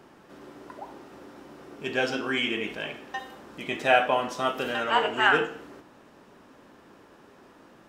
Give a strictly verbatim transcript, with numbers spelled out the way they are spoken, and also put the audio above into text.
It doesn't read anything. You can tap on something and it'll read it.